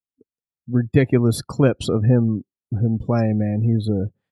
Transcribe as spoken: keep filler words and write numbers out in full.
ridiculous clips of him him playing, man. He's a